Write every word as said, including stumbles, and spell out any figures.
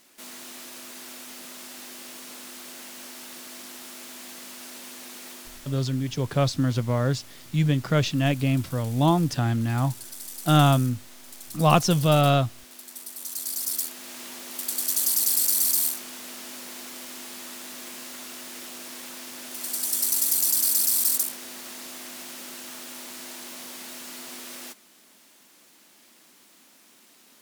Those are mutual customers of ours. You've been crushing that game for a long time now. Um, lots of uh,